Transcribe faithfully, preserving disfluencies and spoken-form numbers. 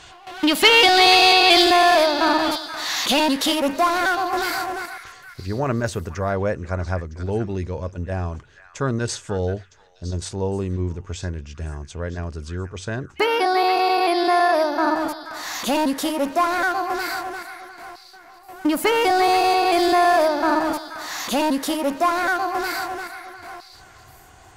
You feeling love? Can you keep it down? If you want to mess with the dry wet and kind of have it globally go up and down, turn this full and then slowly move the percentage down. So right now it's at zero percent. Feeling love? Can you keep it down? You feeling love? Can you keep it down?